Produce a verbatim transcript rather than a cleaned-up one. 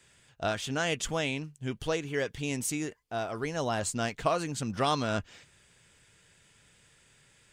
Uh, Shania Twain, who played here at P N C uh, Arena last night, causing some drama.